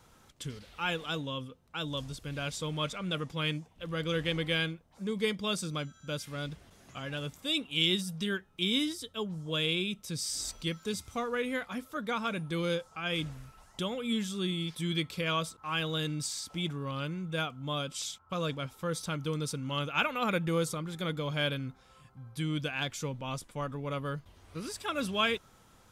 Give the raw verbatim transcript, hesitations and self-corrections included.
Dude, I I love I love the spin dash so much. I'm never playing a regular game again. New Game Plus is my best friend. All right, now the thing is, there is a way to skip this part right here. I forgot how to do it. I don't usually do the Chaos Island speed run that much. Probably like my first time doing this in months. I don't know how to do it, so I'm just gonna go ahead and do the actual boss part or whatever. Does this count as white?